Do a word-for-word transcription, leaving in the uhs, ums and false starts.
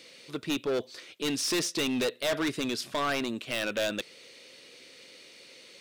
The people insisting that everything is fine in Canada and the